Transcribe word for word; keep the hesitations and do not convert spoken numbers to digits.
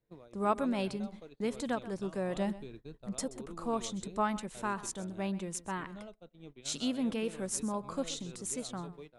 The robber maiden lifted up little Gerda and took the precaution to bind her fast on the reindeer's back. She even gave her a small cushion to sit on.